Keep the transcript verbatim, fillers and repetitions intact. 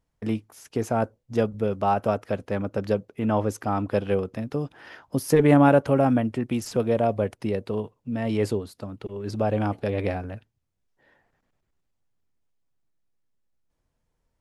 Colleagues के साथ जब बात बात करते हैं, मतलब जब इन ऑफिस काम कर रहे होते हैं, तो उससे भी हमारा थोड़ा मेंटल पीस वगैरह बढ़ती है। तो मैं ये सोचता हूँ, तो इस बारे में आपका क्या ख्याल है?